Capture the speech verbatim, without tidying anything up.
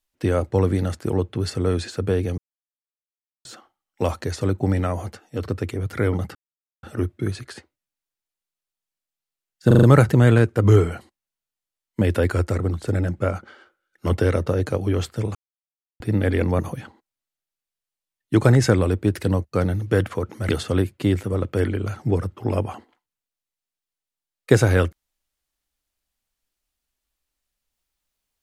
ja polviin asti ulottuvissa löysissä beigen lahkeissa oli kuminauhat, jotka tekivät reunat ryppyisiksi. Se mörähti meille, että böö. Meitä eikä tarvinnut sen enempää noteerata eikä ujostella. Neljän vanhoja. Jukan isällä oli pitkänokkainen Bedford, jossa oli kiiltävällä pellillä vuorattu lava. Kesä helti.